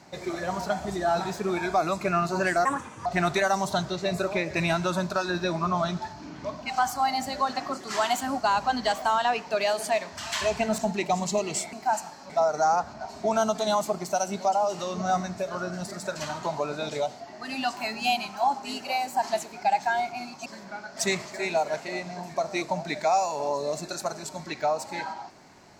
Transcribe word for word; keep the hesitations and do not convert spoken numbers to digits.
Que tuviéramos tranquilidad al distribuir el balón, que no nos aceleráramos, que no tiráramos tanto centro, que tenían dos centrales de uno noventa. ¿Qué pasó en ese gol de Cortuluá, en esa jugada cuando ya estaba la victoria dos cero? Creo que nos complicamos solos. En casa. La verdad, una, no teníamos por qué estar así parados, dos, nuevamente errores nuestros terminan con goles del rival. Bueno, y lo que viene, ¿no? Tigres a clasificar acá en el... Sí, sí, la verdad que viene un partido complicado, o dos o tres partidos complicados que